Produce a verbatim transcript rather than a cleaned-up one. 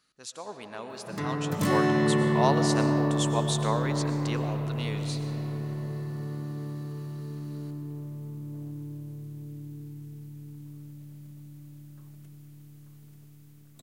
The store we know is the township forums, where all assemble to swap stories and deal out the news.